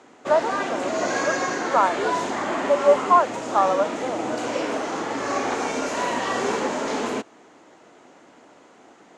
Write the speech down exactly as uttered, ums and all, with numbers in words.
Let us say that look at the light, then your heart to follow us there.